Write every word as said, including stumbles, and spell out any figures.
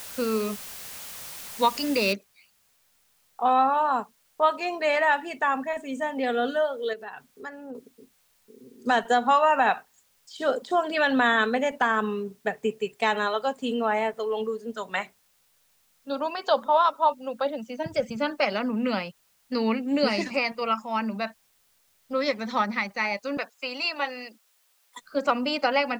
คือ Walking Dead อ๋อ Walking Dead อะพี่ตามแค่ซีซั่นเดียวแล้วเลิกเลยแบบมันอาจจะเพราะว่าแบบช่วงช่วงที่มันมาไม่ได้ตามแบบติดติดกันนะแล้วก็ทิ้งไว้อะตกลงดูจนจบไหมหนูดูไม่จบเพราะว่าพอหนูไปถึงซีซั่นเจ็ดซีซั่นแปดแล้วหนูเหนื่อยหนูเหนื่อยแทนตัวละครหนูแบบหนูอยากจะถอนหายใจอะจนแบบซีรีส์มันคือซอมบี้ตอนแรกมัน